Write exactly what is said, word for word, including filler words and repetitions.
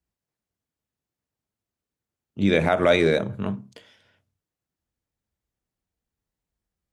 Y dejarlo ahí, digamos, ¿no?